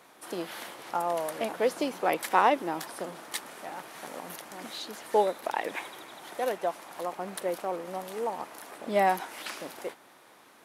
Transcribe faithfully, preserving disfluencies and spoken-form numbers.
Steve. Oh. And yeah. Christy's like five now, so. Yeah, a long time. She's four or five. 一嚟就學落緊地，再亂咁落。Yeah.